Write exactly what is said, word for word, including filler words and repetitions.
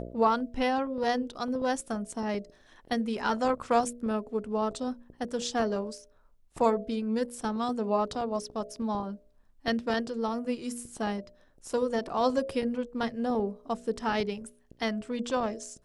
One pair went on the western side, and the other crossed Mirkwood Water at the shallows, for being midsummer the water was but small, and went along the east side, so that all the kindred might know of the tidings, and rejoice.